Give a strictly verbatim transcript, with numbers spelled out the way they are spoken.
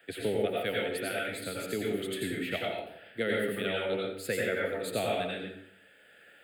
Because what that film is that Atkinson still was too sharp. Going from, you know, save everyone at the start and then